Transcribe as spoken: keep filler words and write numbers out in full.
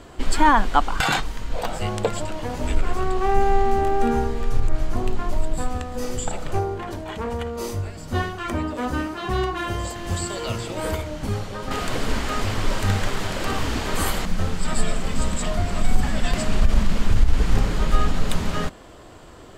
체할까 봐.